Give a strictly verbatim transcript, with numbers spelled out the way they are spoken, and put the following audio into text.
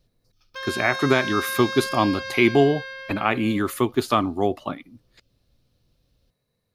Because after that, you're focused on the table, and that is you're focused on role-playing.